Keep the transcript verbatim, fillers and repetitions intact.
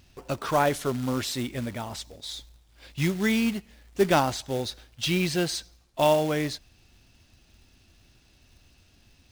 a cry for mercy in the Gospels. You read the Gospels, Jesus always